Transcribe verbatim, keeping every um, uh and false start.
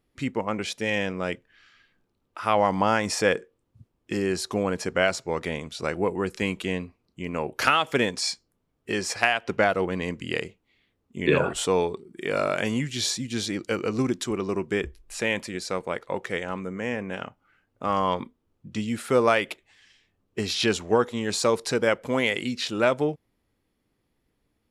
people understand like how our mindset is going into basketball games, like what we're thinking. You know, confidence is half the battle in the N B A. You yeah. know, so uh, and you just you just alluded to it a little bit, saying to yourself like, okay, I'm the man now. Um, do you feel like it's just working yourself to that point at each level?